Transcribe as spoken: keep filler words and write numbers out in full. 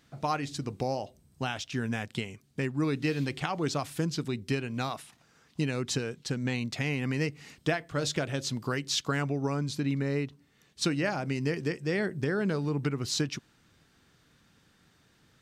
bodies to the ball last year in that game. They really did, and the Cowboys offensively did enough, you know, to to maintain. I mean, they Dak Prescott had some great scramble runs that he made. So yeah, I mean, they they they're they're in a little bit of a situation.